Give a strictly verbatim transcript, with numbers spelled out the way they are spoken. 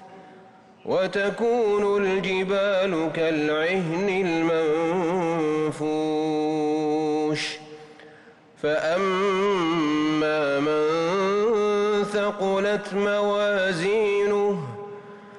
وتكون الجبال كالعهن المنفوش فأما من ثقلت موازينه